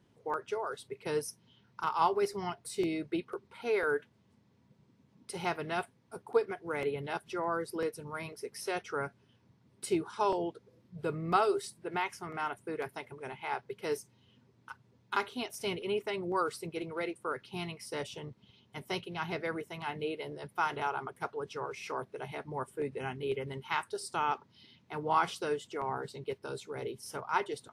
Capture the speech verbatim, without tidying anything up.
quart jars, because I always want to be prepared to have enough equipment ready, enough jars, lids, and rings, et cetera, to hold the most, the maximum amount of food I think I'm going to have, because I can't stand anything worse than getting ready for a canning session and thinking I have everything I need, and then find out I'm a couple of jars short, that I have more food than I need, and then have to stop and wash those jars and get those ready. So I just